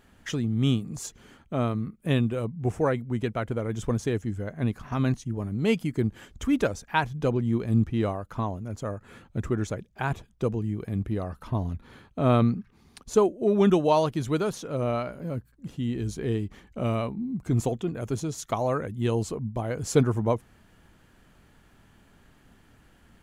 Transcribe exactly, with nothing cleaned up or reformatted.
actually means. Um, and uh, before I, we get back to that, I just want to say if you've uh, any comments you want to make, you can tweet us at W N P R Colin. That's our uh, Twitter site, at W N P R Colin. Um, so Wendell Wallach is with us. Uh, he is a uh, consultant, ethicist, scholar at Yale's Bio- Center for Bio-